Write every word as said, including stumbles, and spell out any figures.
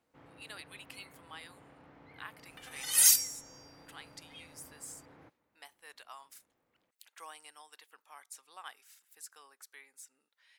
you know, it really came from my own acting training, trying to use this method of drawing in all the different parts of life, physical experience and